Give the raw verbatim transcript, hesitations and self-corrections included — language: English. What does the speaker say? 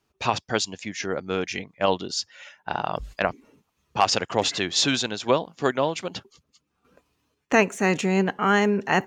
past, present, and future emerging elders. Uh, and I'll pass that across to Susan as well for acknowledgement. Thanks, Adrian. I'm a